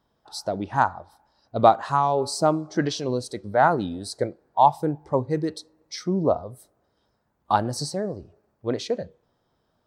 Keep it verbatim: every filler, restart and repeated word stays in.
that we have about how some traditionalistic values can often prohibit true love unnecessarily when it shouldn't.